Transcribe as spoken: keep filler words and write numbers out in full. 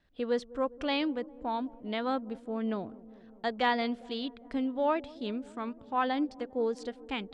He was proclaimed with pomp never before known. A gallant fleet convoyed him from Holland to the coast of Kent.